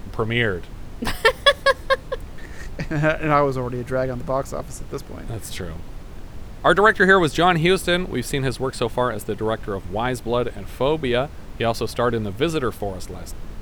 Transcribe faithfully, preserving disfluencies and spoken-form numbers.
premiered. And I was already a drag on the box office at this point. That's true. Our director here was John Huston. We've seen his work so far as the director of Wise Blood and Phobia. He also starred in The Visitor for us last